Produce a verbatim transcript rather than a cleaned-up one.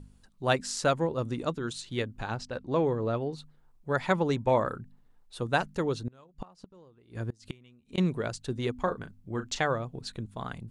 like several of the others he had passed at lower levels, were heavily barred, so that there was no possibility of his gaining ingress to the apartment where Tara was confined.